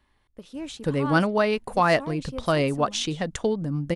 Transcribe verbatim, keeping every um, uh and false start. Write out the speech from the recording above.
So they went away quietly to play what she had told them they